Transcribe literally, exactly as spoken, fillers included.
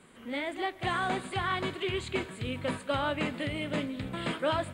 Не злякалися ні трішки ці казкові дивині.